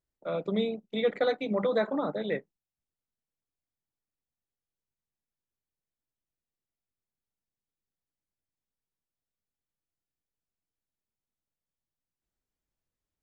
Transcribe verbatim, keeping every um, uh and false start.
আহ, তুমি ক্রিকেট খেলা কি মোটেও দেখো না তাইলে?